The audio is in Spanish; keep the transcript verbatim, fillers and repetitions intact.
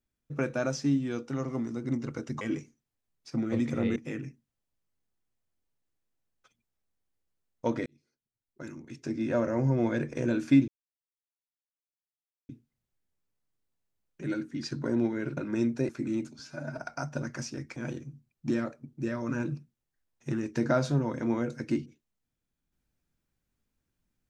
interpretar así, yo te lo recomiendo que lo interprete con L. Se mueve Ok. literalmente L. Ok, bueno, viste aquí. Ahora vamos a mover el alfil. El alfil se puede mover realmente infinito, o sea, hasta las casillas que hay. Dia- diagonal. En este caso lo voy a mover aquí.